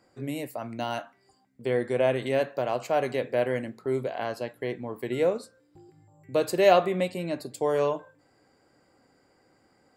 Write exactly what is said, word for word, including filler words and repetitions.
me if I'm not very good at it yet, but I'll try to get better and improve as I create more videos. But today I'll be making a tutorial